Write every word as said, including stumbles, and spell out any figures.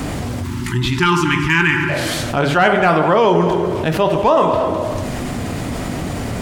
And she tells the mechanic, I was driving down the road and I felt a bump.